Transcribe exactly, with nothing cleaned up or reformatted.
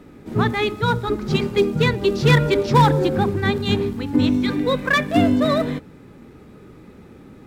Подойдет он к чистой стенке, чертит чертиков на ней. Мы песенку про Петю